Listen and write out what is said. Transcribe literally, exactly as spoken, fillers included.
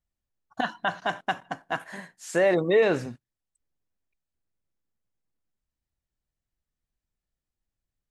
Sério mesmo?